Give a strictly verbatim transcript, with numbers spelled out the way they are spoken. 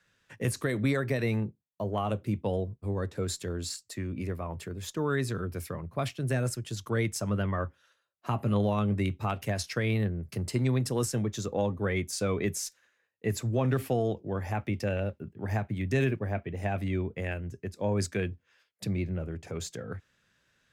It's great. We are getting a lot of people who are toasters to either volunteer their stories or to throw in questions at us, which is great. Some of them are hopping along the podcast train and continuing to listen, which is all great. So it's it's wonderful. We're happy to we're happy you did it. We're happy to have you, and it's always good to meet another toaster.